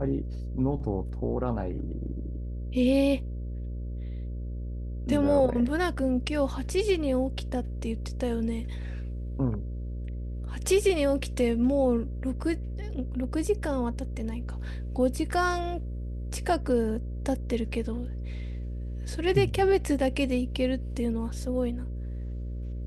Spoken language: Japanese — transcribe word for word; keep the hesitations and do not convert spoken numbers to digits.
ぱり喉通らないんええでだよも、ね。ブナ君今日はちじに起きたって言ってたよね。うん。はちじに起きてもうろく、ろくじかんは経ってないか。ごじかん近く経ってるけど、それでキャベツだけでいけるっていうのはすごいな。